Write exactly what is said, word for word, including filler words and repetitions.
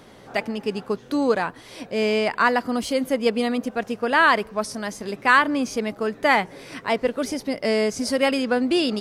tecniche di cottura, eh, alla conoscenza di abbinamenti particolari che possono essere le carni insieme col tè, ai percorsi eh, sensoriali dei bambini